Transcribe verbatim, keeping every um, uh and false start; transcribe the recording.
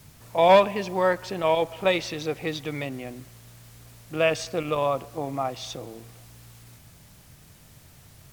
all his works in all places of his dominion. Bless the Lord, O my soul.